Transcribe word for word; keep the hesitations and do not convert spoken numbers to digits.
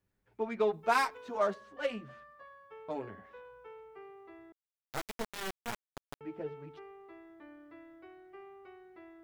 But we go back to our slave owners. Because we